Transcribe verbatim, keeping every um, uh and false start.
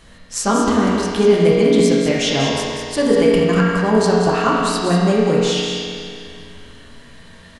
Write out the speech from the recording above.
Sometimes get in the hinges of their shells so that they cannot close up the house when they wish.